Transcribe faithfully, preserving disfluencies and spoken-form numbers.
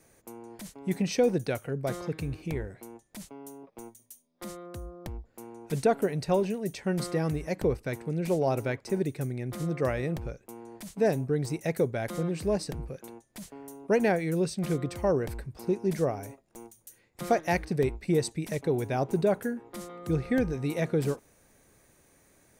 You can show the Ducker by clicking here. A Ducker intelligently turns down the echo effect when there's a lot of activity coming in from the dry input, then brings the echo back when there's less input. Right now you're listening to a guitar riff completely dry. If I activate P S P Echo without the Ducker, you'll hear that the echoes are